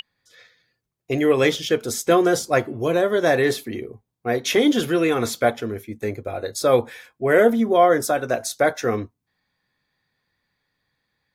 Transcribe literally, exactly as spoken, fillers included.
in your relationship to stillness, like whatever that is for you, right? Change is really on a spectrum if you think about it. So wherever you are inside of that spectrum,